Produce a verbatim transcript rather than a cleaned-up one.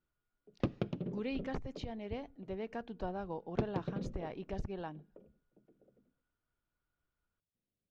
Gure ikastetxean ere debekatuta dago horrela janztea ikasgelan.